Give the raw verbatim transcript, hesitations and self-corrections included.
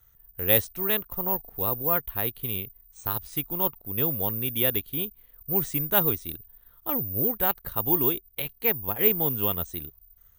ৰেষ্টুৰেণ্টখনৰ খোৱা-বোৱাৰ ঠাইখিনিৰ চাফ-চিকুণত কোনেও মন নিদিয়া দেখি মোৰ চিন্তা হৈছিল আৰু মোৰ তাত খাবলৈ একেবাৰেই মন যোৱা নাছিল।